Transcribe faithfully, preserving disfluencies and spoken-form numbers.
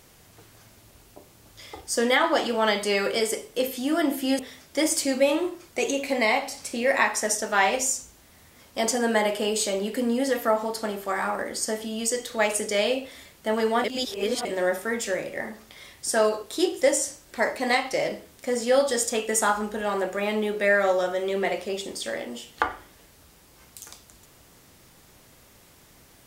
So now what you want to do is, if you infuse this tubing that you connect to your access device and to the medication, you can use it for a whole twenty-four hours. So if you use it twice a day, then we want it to be in the refrigerator. So keep this part connected, because you'll just take this off and put it on the brand new barrel of a new medication syringe.